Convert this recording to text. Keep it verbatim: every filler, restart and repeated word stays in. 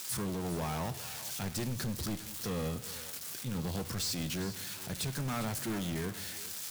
for a little while. I didn't complete the, you know, the whole procedure. I took him out after a year.